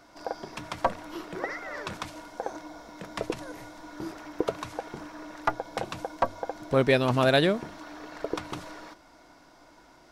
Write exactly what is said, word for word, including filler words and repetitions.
¿Puedo ir pillando más madera yo?